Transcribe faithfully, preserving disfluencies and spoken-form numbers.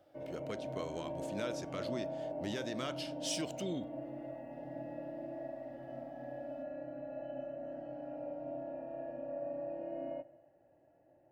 Puis après, tu peux avoir un beau final, c'est pas joué. Mais il y a des matchs, surtout...